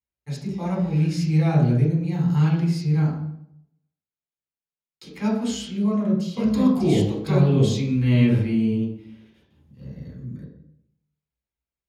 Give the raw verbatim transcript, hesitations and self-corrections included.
Ευχαριστεί πάρα πολύ η σειρά, δηλαδή είναι μια άλλη σειρά. Και κάπως λίγο αναρωτιέμαι το τι ακούω, στο το καλό ακούω. συνέβη. Ε,